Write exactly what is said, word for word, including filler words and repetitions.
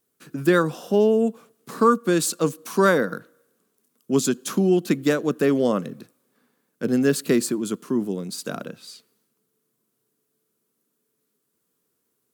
Their whole purpose of prayer was a tool to get what they wanted. And in this case, it was approval and status.